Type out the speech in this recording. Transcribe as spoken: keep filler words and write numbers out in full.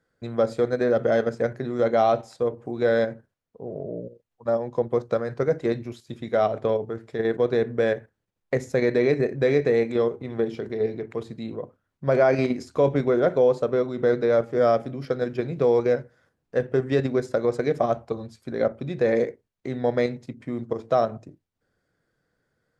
l'invasione della privacy anche di un ragazzo oppure un, una- un comportamento cattivo è giustificato perché potrebbe essere dele- deleterio invece che, che positivo. Magari scopri quella cosa, però lui perde la, fi- la fiducia nel genitore e per via di questa cosa che hai fatto non si fiderà più di te in momenti più importanti.